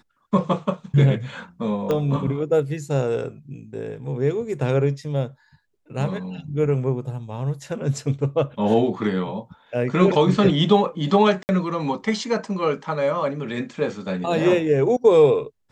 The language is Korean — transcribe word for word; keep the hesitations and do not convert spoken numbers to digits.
네. 어, 좀 우리보다 비싼데 뭐 외국이 다 그렇지만 라면 어, 한 그릇 먹어도 한 만 오천 원 정도. 어, 그래요. 아, 그럼 그걸 거기서는 이제 이동, 이동할 때는 그럼 뭐 택시 같은 걸 타나요? 아니면 렌트를 해서 아, 예, 다니나요? 예. 우버